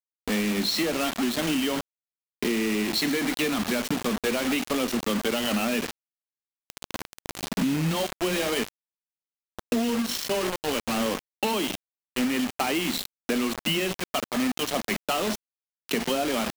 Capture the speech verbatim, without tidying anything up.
eh, Sierra, Luis Emilio, eh, simplemente quieren ampliar su frontera agrícola, su frontera ganadera. No puede haber un solo gobernador hoy en el país de los diez departamentos afectados que pueda levantar